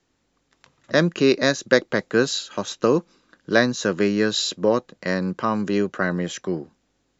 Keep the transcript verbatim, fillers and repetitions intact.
M K S Backpackers Hostel Land Surveyors Board and Palm View Primary School